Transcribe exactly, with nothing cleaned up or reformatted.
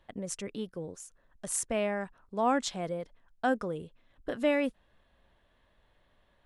at Mister Eagles, a spare, large-headed, ugly, but very